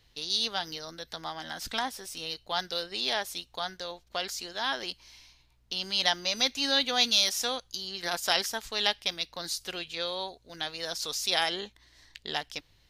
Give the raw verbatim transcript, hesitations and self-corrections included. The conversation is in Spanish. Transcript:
iban y dónde tomaban las clases y cuándo días y cuándo, cuál ciudad y, y mira, me he metido yo en eso y la salsa fue la que me construyó una vida social, la que